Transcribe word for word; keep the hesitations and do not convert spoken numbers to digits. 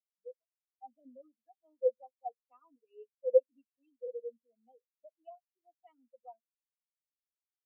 And then those ripples are just like sound waves, so they can be translated into a note. But the actual sounds of us